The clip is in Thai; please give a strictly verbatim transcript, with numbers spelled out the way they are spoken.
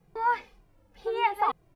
พี่สอง